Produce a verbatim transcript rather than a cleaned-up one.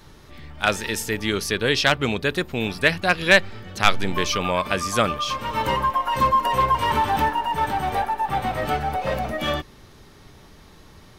از استدیو صدای شهر به مدت پانزده دقیقه تقدیم به شما عزیزان میشه.